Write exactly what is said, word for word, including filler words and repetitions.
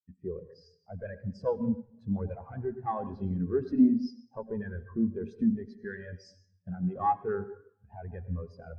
and Felix. I've been a consultant to more than one hundred colleges and universities, helping them improve their student experience, and I'm the author of How to Get the Most Out of